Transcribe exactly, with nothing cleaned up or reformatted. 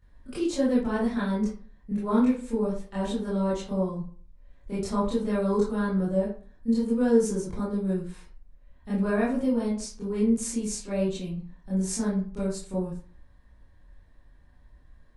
took each other by the hand and wandered forth out of the large hall. They talked of their old grandmother and of the roses upon the roof, and wherever they went the wind ceased raging and the sun burst forth.